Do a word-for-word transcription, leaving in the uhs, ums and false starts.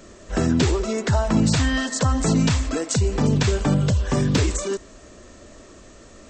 我也开始唱起了情歌，每次